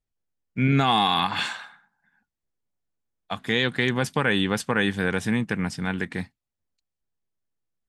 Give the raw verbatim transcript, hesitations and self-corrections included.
No. Ok, ok, vas por ahí, vas por ahí. Federación Internacional de qué?